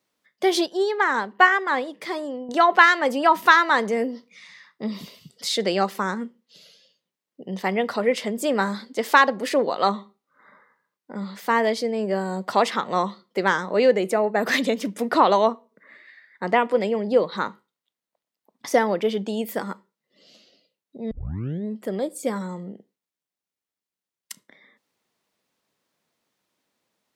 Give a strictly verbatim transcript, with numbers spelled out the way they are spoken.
但是一嘛八嘛一看幺八嘛就要发嘛，就嗯是的要发，嗯反正考试成绩嘛，这发的不是我咯，嗯发的是那个考场咯，对吧？我又得交五百块钱去补考咯，啊当然不能用又哈，虽然我这是第一次哈，嗯怎么讲？